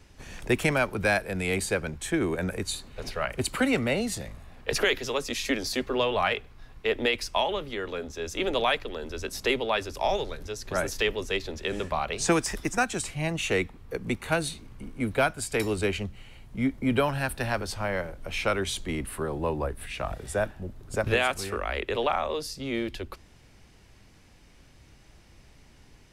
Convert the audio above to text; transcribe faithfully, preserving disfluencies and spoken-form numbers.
They came out with that in the A seven two, and it's that's right. It's pretty amazing. It's great because it lets you shoot in super low light. It makes all of your lenses, even the Leica lenses, it stabilizes all the lenses because right. the stabilization's in the body. So it's it's not just handshake. Because you've got the stabilization, you you don't have to have as high a, a shutter speed for a low light shot. Is that is that basically That's it? right. It allows you to